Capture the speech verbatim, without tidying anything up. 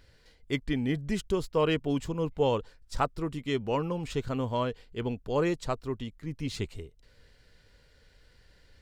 একটি নির্দিষ্ট স্তরে পৌঁছনোর পর, ছাত্রটিকে বর্ণম শেখানো হয় এবং পরে ছাত্রটি কৃতি শেখে।